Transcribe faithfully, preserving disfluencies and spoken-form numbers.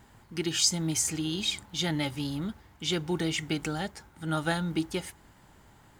Když si myslíš, že nevím, že budeš bydlet v novém bytě v